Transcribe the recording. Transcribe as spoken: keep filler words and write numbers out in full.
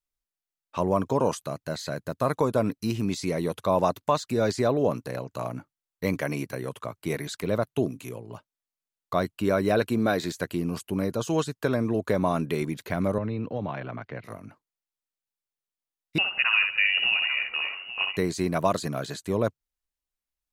Haluan korostaa tässä, että tarkoitan ihmisiä, jotka ovat paskiaisia luonteeltaan, enkä niitä, jotka kieriskelevät tunkiolla. Kaikkia jälkimmäisistä kiinnostuneita suosittelen lukemaan David Cameronin oma elämäkerran. Ei siinä varsinaisesti ole